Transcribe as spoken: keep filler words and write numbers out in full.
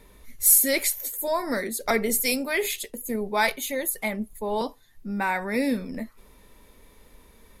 Sixth formers are distinguished through white shirts and full maroon.